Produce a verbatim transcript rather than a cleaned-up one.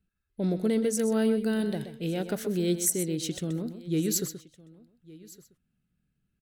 Omukulembeze wa Uganda ey'akafuga ey'ekiseera ekitono ye Yusuf